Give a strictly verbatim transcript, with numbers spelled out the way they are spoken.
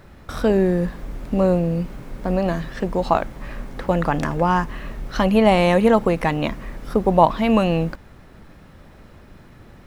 คือมึงแป๊บนึงนะคือกูขอทวนก่อนนะว่าครั้งที่แล้วที่เราคุยกันเนี่ยคือกูบอกให้มึง